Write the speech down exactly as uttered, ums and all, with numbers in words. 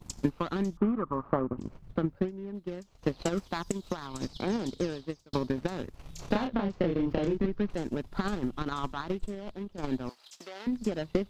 and for unbeatable savings, from premium gifts to show-stopping flowers and irresistible desserts. Start by saving thirty-three percent with Prime on all body care and candles. Then get a fifty